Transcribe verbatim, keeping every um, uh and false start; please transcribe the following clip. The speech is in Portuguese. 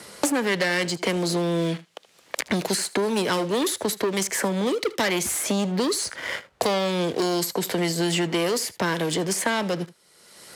Nós, na verdade, temos um, um costume, alguns costumes que são muito parecidos com os costumes dos judeus para o dia do sábado.